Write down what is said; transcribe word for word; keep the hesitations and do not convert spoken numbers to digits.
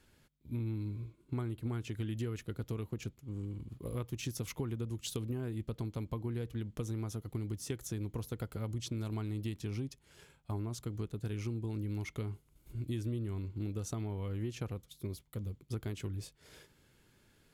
маленький мальчик или девочка, который хочет отучиться в школе до двух часов дня и потом там погулять, либо позаниматься в какой-нибудь секции, ну просто как обычные нормальные дети жить, а у нас как бы этот режим был немножко изменен ну, до самого вечера, то есть у нас когда заканчивались